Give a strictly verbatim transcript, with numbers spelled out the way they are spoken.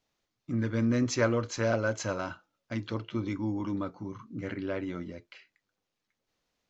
Independentzia lortzea latza da, aitortu digu burumakur gerrilari ohiak.